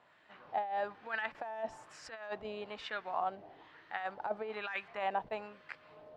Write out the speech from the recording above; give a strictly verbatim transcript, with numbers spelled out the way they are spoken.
Uh, when I first saw the initial one, um, I really liked it, and I think